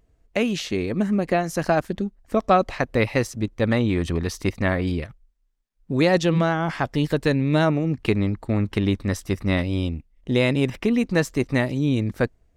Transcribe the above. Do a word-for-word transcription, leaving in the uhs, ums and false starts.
أي شيء مهما كان سخافته فقط حتى يحس بالتميز والاستثنائية. ويا جماعة حقيقة ما ممكن نكون كليتنا استثنائيين، لأن إذا كليتنا استثنائيين